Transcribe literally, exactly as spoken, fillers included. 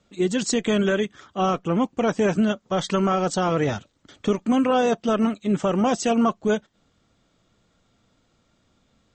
ejir çekenleri aklamak prosesini başlamaga çağırýar. Türkmen raýatlarynyň informasiýa almak we